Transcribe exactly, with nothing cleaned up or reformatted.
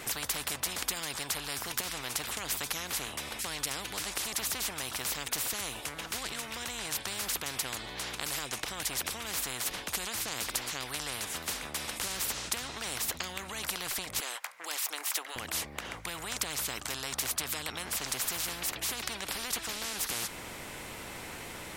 We take a deep dive into local government across the county. Find out what the key decision makers have to say, what your money is being spent on, and how the party's policies could affect how we live. Plus, don't miss our regular feature, Westminster Watch, where we dissect the latest developments and decisions shaping the political landscape